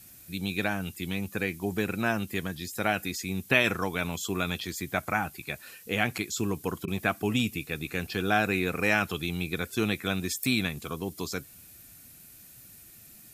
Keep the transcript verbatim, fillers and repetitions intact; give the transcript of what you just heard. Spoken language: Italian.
di migranti, mentre governanti e magistrati si interrogano sulla necessità pratica e anche sull'opportunità politica di cancellare il reato di immigrazione clandestina introdotto sette